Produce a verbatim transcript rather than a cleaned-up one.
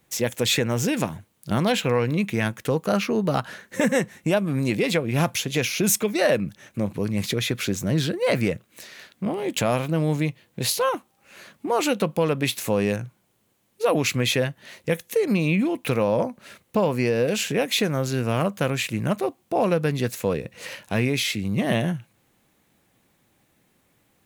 Jak to się nazywa? A nasz rolnik jak to Kaszuba. Ja bym nie wiedział, ja przecież wszystko wiem. No bo nie chciał się przyznać, że nie wie. No i Czarny mówi, wiesz co, może to pole być twoje. Załóżmy się, jak ty mi jutro powiesz, jak się nazywa ta roślina, to pole będzie twoje. A jeśli nie,